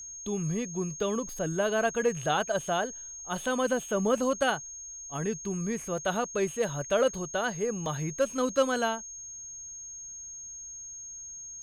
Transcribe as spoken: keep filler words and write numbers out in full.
तुम्ही गुंतवणूक सल्लागाराकडे जात असाल असा माझा समज होता आणि तुम्ही स्वतः पैसे हाताळत होता हे माहीतच नव्हतं मला.